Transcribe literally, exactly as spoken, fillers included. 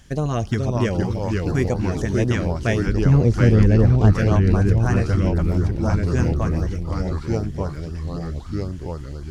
ไม่ต้องรอคิวครับเดี๋ยวคุยกับหมอเสร็จแล้วเดี๋ยวไปที่ห้องเอ็กซเรย์แล้วเดี๋ยวอาจจะรอประมาณสิบห้านาทีกับเครื่องก่อนอะไรอย่างเงี้ยเครื่องก่อนอะไรอย่างเงี้ยเครื่องก่อนอะไร